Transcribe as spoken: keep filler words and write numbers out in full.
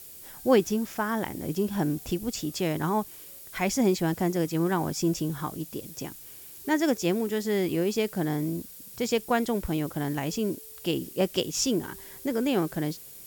我已经发懒了，已经很提不起劲儿，然后还是很喜欢看这个节目，让我心情好一点这样。那这个节目就是有一些可能这些观众朋友可能来信给呃给信啊，那个内容可能